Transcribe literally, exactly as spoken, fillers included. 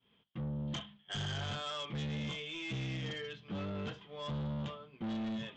How many years must one man